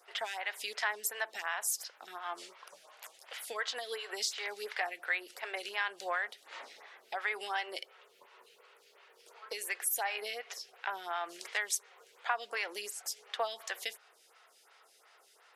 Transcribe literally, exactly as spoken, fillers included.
tried a few times in the past. Um, fortunately, this year we've got a great committee on board. Everyone is excited. Um, there's probably at least twelve to fifteen